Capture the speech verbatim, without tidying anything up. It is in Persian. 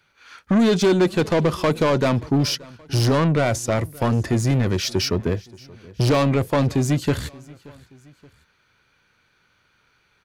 روی جلد کتاب خاک آدمپوش ژانر اثر فانتزی نوشته شده. ژانر فانتزی که خ...